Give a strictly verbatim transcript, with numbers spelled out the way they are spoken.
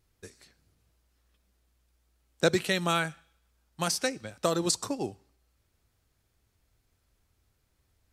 That became my, my statement. I thought it was cool.